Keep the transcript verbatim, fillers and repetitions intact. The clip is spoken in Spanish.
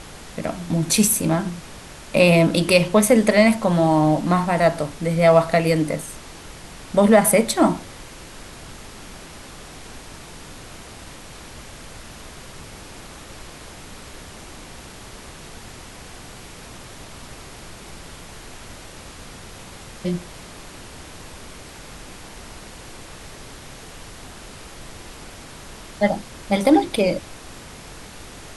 pero muchísima. Eh, y que después el tren es como más barato desde Aguascalientes. ¿Vos lo has hecho? Sí. Claro. El tema es que